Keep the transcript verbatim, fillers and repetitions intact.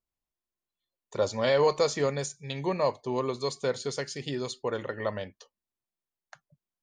Tras nueve votaciones, ninguno obtuvo los dos tercios exigidos por el reglamento.